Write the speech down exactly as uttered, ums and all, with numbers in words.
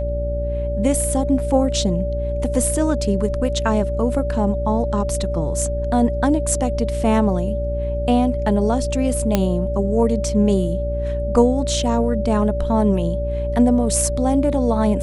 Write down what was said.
This sudden fortune, the facility with which I have overcome all obstacles, an unexpected family, and an illustrious name awarded to me, gold showered down upon me, and the most splendid alliance